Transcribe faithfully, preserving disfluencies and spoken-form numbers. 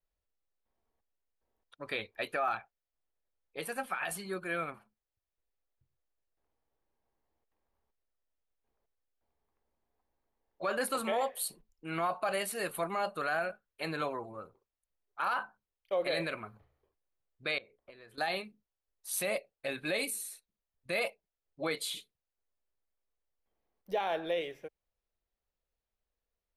Ok, ahí te va. Esta está fácil, yo creo. ¿Cuál de estos Ok, mobs no aparece de forma natural en el Overworld? A. ok. El Enderman. B. El Slime. C. El Blaze. D. Witch. Ya, Lace.